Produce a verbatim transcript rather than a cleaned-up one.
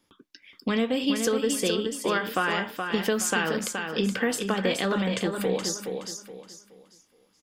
Whenever he Whenever saw the he sea, saw the sea or a fire, or a fire he fell silent, he fell silent impressed by their elemental, elemental force. force.